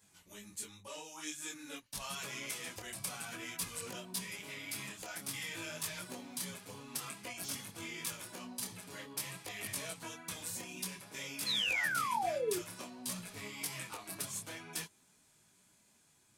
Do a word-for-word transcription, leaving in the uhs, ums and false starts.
When Timbo is in the party, everybody put up their hands. I get a half a milk on my beach, you get a couple crack. And ever don't see the day that I ain't got the upper hand. I'm respected.